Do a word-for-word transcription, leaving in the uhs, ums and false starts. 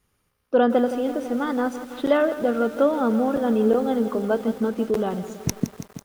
Durante las siguientes semanas, Flair derrotó a Morgan y Logan en combates no titulares.